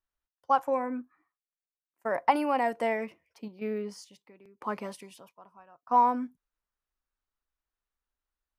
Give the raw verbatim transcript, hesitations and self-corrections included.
platform for anyone out there to use. Just go to podcasters dot spotify dot com.